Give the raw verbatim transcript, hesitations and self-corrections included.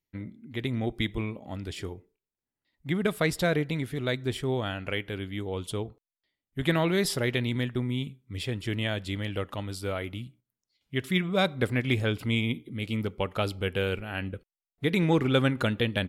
getting more people on the show. Give it a five star rating if you like the show and write a review also. You can always write an email to me. mishanchunia at gmail dot com is the I D. Your feedback definitely helps me making the podcast better and getting more relevant content and